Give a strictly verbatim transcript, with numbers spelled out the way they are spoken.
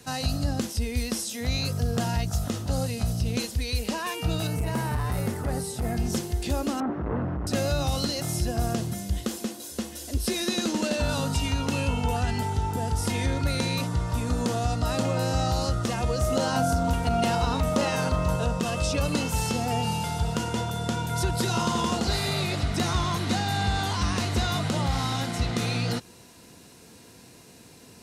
Flying onto street lights, holding tears behind bullseye questions. Come on, so listen. And to the world you were one, but to me you were my world. I was lost and now I'm found, but you're missing. So don't leave, don't go. I don't want to be